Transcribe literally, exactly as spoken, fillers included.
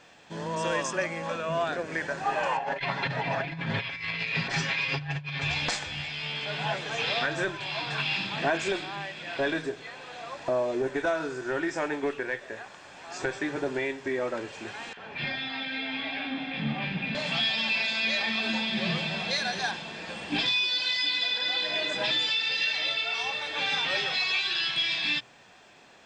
Oh. So it's like complete. Anselm, Anselm, tell you, uh, your guitar is really sounding good direct, especially for the main payout actually.